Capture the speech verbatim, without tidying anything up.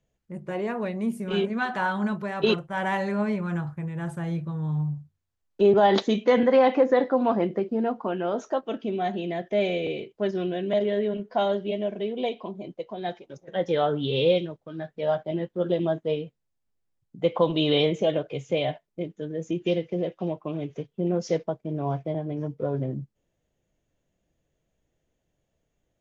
Estaría buenísimo. Y Encima cada uno puede y aportar algo y bueno, generás ahí como... igual sí tendría que ser como gente que uno conozca, porque imagínate, pues uno en medio de un caos bien horrible y con gente con la que no se la lleva bien o con la que va a tener problemas de, de convivencia o lo que sea. Entonces sí tiene que ser como con gente que uno sepa que no va a tener ningún problema.